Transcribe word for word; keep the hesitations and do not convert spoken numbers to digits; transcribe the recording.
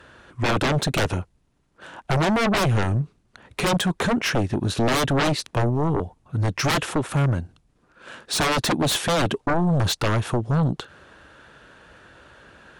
rode on together, and on their way home came to a country that was laid waste by war and a dreadful famine, so that it was feared all must die for want.